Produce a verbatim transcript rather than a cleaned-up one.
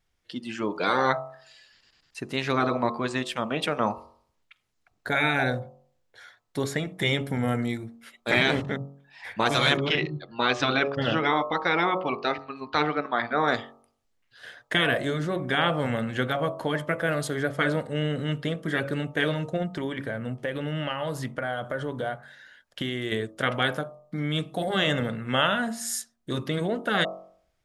aqui de jogar. Você tem jogado alguma coisa aí ultimamente ou não? Cara, tô sem tempo, meu amigo. É, mas eu lembro que, Ultimamente. mas eu lembro que tu Ah, jogava pra caramba, pô. Não tá, não tá jogando mais, não, é? Cara, eu jogava, mano, jogava C O D pra caramba, só que já faz um, um, um tempo já que eu não pego num controle, cara, não pego num mouse pra, pra jogar, porque o trabalho tá me corroendo, mano, mas eu tenho vontade.